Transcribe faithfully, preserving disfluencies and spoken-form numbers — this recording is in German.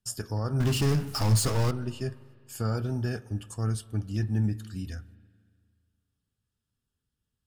ordentliche, außerordentliche, fördernde und korrespondierende Mitglieder.